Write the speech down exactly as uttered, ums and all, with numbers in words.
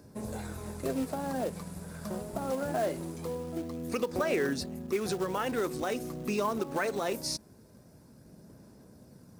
Get inside. All right. For the players, it was a reminder of life beyond the bright lights